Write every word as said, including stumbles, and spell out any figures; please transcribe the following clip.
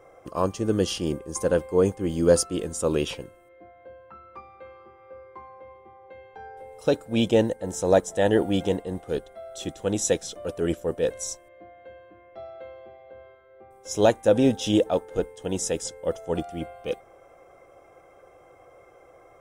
onto the machine instead of going through U S B installation. Click Wiegand and select standard Wiegand input to twenty-six or thirty-four bits. Select W G output twenty-six or forty-three bit.